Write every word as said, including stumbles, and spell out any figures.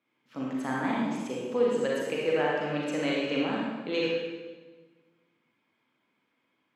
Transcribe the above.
Функциональности пользоваться кофеваркой мультинель Клима легко.